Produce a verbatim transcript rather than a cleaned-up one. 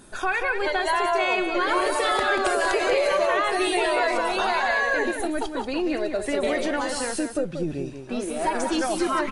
Carter with us today. Welcome. Thank you so much for being here with us today. The original super beauty. The sexy super